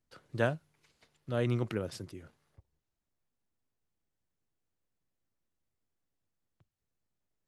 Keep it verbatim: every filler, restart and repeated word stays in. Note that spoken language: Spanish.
¿Ya? No hay ningún problema en ese sentido.